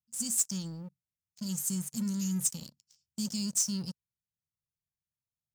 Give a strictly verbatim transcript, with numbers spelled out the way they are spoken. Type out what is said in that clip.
existing places in the landscape. They go to